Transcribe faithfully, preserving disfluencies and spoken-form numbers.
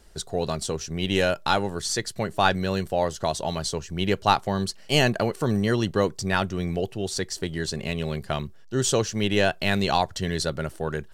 is Coral on social media. I have over six point five million followers across all my social media platforms, and I went from nearly broke to now doing multiple six figures in annual income through social media and the opportunities I've been afforded